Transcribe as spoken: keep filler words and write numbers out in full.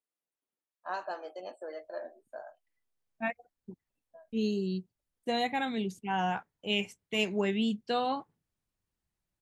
Ah, también tenía cebolla caramelizada. Y cebolla caramelizada, este huevito,